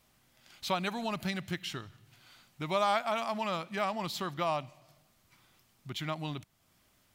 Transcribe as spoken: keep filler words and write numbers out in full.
So I never want to paint a picture that, but I, I, I want to, yeah, I want to serve God, but you're not willing to